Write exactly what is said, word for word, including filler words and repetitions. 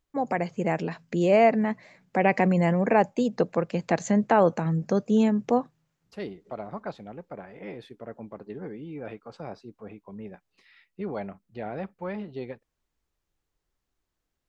como para estirar las piernas, para caminar un ratito, porque estar sentado tanto tiempo. Sí, paradas ocasionales para eso y para compartir bebidas y cosas así, pues, y comida. Y bueno, ya después llega,